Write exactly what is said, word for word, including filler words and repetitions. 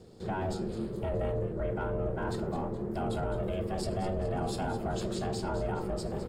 Guys, and then we rebound with basketball. Those are on the defensive end, and they'll set up for success on the offensive end.